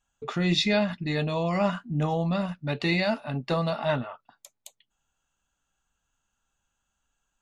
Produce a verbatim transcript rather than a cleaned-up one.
Lucrezia, Leonora, Norma, Medea and Donna Anna.